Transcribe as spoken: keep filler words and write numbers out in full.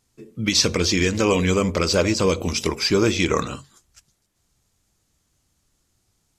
Vicepresident de la Unió d'Empresaris de la Construcció de Girona.